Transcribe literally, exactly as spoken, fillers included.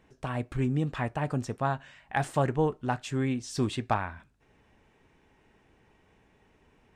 สไตล์พรีเมียมภายใต้คอนเซปต์ว่า affordable luxury sushi bar